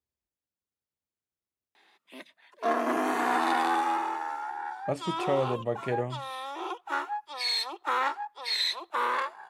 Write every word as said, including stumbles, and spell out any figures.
¿Has escuchado del vaquero?